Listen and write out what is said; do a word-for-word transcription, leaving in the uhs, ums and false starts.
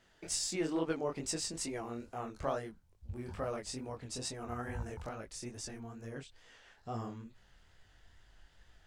see is a little bit more consistency on, on probably, we would probably like to see more consistency on our end, and they'd probably like to see the same on theirs. Um,